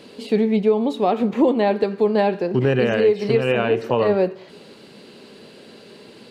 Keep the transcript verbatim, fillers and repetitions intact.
Bir sürü videomuz var. Bu nerede, bu nerede? Bu nereye ait, şu nereye ait falan. Evet.